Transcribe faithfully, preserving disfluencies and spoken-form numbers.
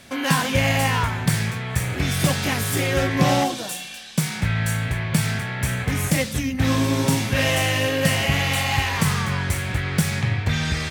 En arrière, ils ont cassé le monde. C'est une nouvelle